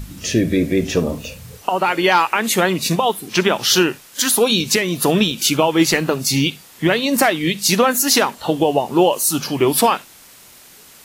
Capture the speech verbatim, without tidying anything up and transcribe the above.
to be vigilant. 澳大利亚安全与情报组织表示，之所以建议总理提高危险等级，原因在于极端思想透过网络四处流窜。